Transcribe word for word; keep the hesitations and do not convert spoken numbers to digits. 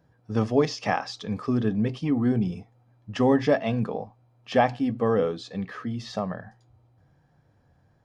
The voice cast included Mickey Rooney, Georgia Engel, Jackie Burroughs and Cree Summer.